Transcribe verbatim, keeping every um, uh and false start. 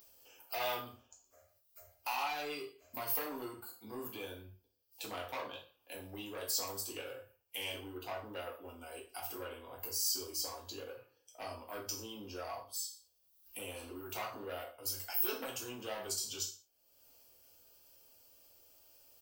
Um, I, my friend Luke moved in to my apartment, and we write songs together. And we were talking about one night, after writing like a silly song together, um, our dream jobs. And we were talking about, I was like, I feel like my dream job is to just